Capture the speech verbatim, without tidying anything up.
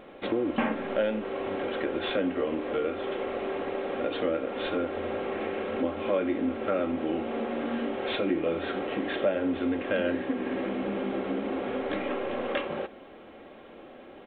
Smooth. And let's get the centre on first. That's right, that's uh, my highly inflammable cellulose which expands in the can.